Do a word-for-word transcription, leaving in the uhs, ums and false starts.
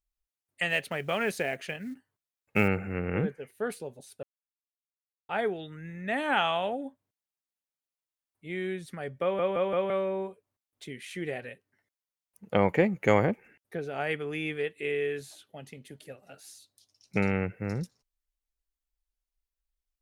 And that's my bonus action. Mm-hmm. With the first level spell. I will now use my bow to shoot at it. Okay, go ahead. Because I believe it is wanting to kill us. Mm-hmm.